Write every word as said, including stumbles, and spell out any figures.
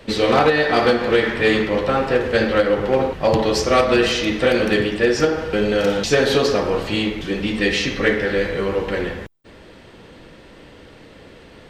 Izolare, avem proiecte importante pentru aeroport, autostradă și trenul de viteză. În sensul ăsta vor fi gândite și proiectele europene.